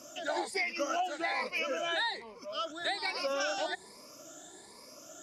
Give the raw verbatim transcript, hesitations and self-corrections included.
You said you won't drive me. Hey, they got